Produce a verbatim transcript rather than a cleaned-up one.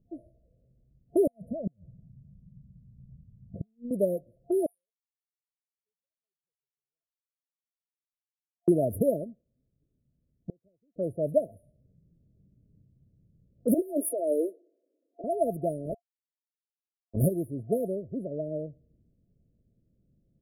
That we love him because he first loved us. If you want to say, I love God and hate his brother, he's a liar.